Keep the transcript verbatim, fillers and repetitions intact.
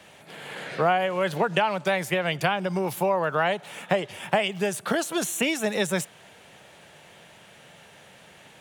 Right, we're done with Thanksgiving. Time to move forward, right? Hey, hey, this Christmas season is a